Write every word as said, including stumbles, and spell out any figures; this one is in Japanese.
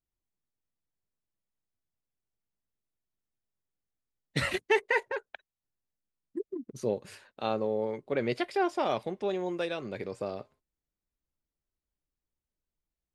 そう。あの、これめちゃくちゃさ、本当に問題なんだけどさ、